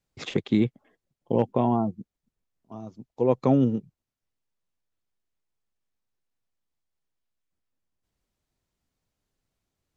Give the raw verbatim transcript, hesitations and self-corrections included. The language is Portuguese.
Este aqui, colocar uma, umas- colocar um,